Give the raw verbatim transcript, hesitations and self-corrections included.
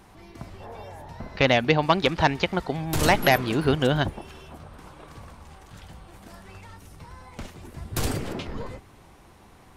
Cây này biết không bắn giảm thanh chắc nó cũng lát đam dữ hưởng nữa ha.